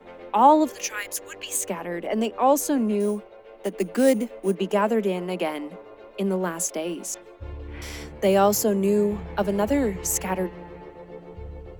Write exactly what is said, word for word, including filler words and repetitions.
all of the tribes would be scattered, and they also knew that the good would be gathered in again in the last days. They also knew of another scattered